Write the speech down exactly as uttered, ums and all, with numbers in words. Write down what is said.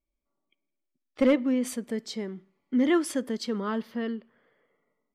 Trebuie să tăcem, mereu să tăcem, altfel